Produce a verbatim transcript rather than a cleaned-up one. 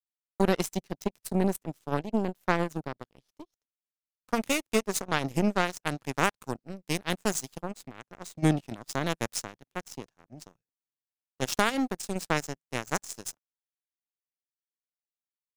Oder ist die Kritik zumindest im vorliegenden Fall sogar berechtigt? Konkret geht es um einen Hinweis an Privatkunden, den ein Versicherungsmakler aus München auf seiner Webseite platziert haben soll. Der Stein bzw. der Satz des